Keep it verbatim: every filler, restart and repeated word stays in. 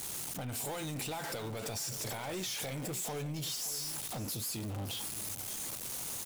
Meine Freundin klagt darüber, dass sie drei Schränke voll nichts anzuziehen hat.